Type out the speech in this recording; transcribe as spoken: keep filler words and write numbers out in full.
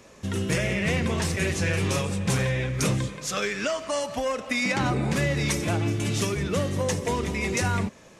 Veremos crecer los pueblos. Soy loco por ti, América. Soy loco por ti de amor.